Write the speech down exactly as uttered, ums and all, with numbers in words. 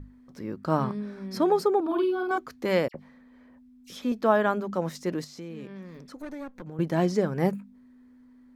といううか、そもん。そも森がなくてヒートアイランド化もしてるうし、ん。そこでやっぱ森大事だよねっ